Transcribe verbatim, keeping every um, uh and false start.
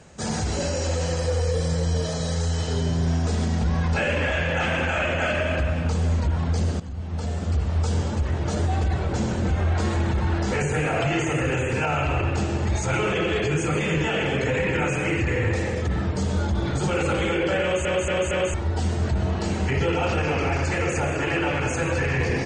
Titulado de los rancheros Santa Elena presente.